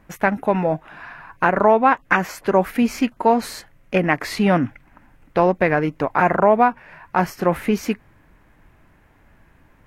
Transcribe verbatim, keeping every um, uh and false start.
están como arroba astrofísicos en acción, todo pegadito, arroba astrofísicos